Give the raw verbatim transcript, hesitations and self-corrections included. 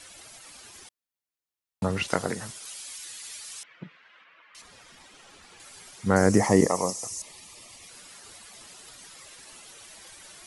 ما بشتغل يعني. ما دي حقيقة برضه.